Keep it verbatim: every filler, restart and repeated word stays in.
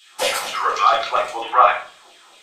To revive flight will arrive.